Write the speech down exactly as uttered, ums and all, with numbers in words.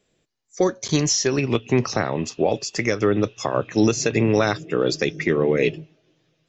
Fourteen silly-looking clowns waltz together in the park, eliciting laughter as they pirouette.